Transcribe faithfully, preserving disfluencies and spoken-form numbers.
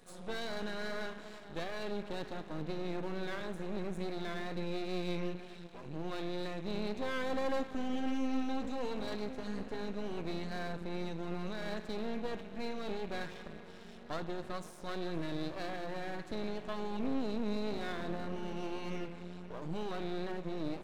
حسبانا ذلك تقدير العزيز العليم وهو الذي جعل لكم النجوم لتهتدوا بها في ظلمات البر والبحر قد فصلنا الآيات لقوم يعلمون وهو الذي